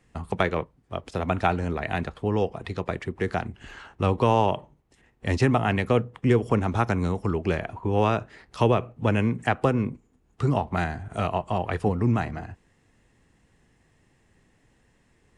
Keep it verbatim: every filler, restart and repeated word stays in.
เขาไปกับแบบสถาบันการเงินหลายอันจากทั่วโลกอ่ะที่เขาไปทริปด้วยกันแล้วก็อย่างเช่นบางอันเนี่ยก็เรียกว่าคนทำภาคการเงินก็คนลุกเลยคือเพราะว่าเขาแบบวันนั้น Apple เพิ่งออกมาเอ่อออก iPhone รุ่นใหม่มา